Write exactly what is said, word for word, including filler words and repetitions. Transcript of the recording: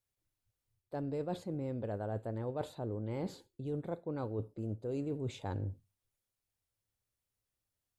També va ser membre de l'Ateneu Barcelonès i un reconegut pintor i dibuixant.